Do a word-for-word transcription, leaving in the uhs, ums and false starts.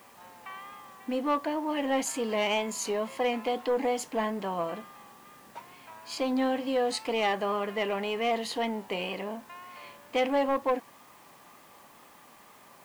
Mi boca guarda silencio frente a tu resplandor. Señor Dios creador del universo entero, te ruego por